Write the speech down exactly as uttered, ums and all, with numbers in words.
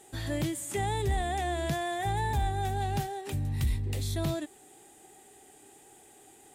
السلام نشعر